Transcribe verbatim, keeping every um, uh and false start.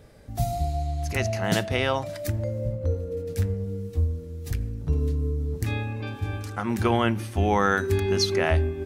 This guy's kind of pale. I'm going for this guy.